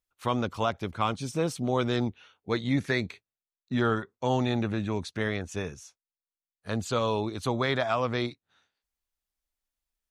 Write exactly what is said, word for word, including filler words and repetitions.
from the collective consciousness more than what you think your own individual experience is. And so it's a way to elevate